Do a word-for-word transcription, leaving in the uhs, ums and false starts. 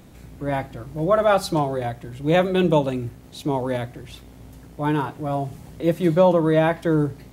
reactor. Well, what about small reactors? We haven't been building small reactors. Why not? Well, if you build a reactor